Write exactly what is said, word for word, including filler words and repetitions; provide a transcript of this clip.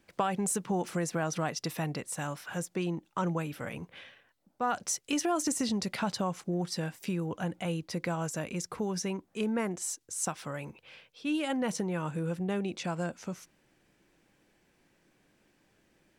Biden's support for Israel's right to defend itself has been unwavering. But Israel's decision to cut off water, fuel and aid to Gaza is causing immense suffering. He and Netanyahu have known each other for